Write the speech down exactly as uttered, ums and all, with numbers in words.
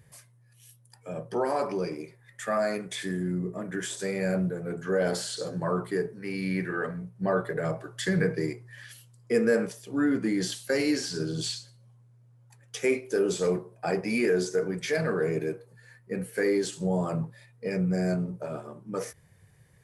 uh, broadly trying to understand and address a market need or a market opportunity. And then through these phases, take those ideas that we generated in phase one and then uh,